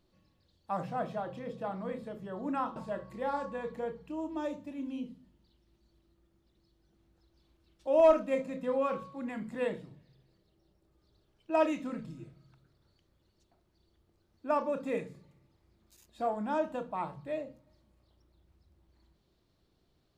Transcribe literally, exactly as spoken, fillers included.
așa și aceștia noi să fie una, să creadă că Tu m-ai trimis. Ori de câte ori spunem crezul, la liturghie, la botez sau în altă parte,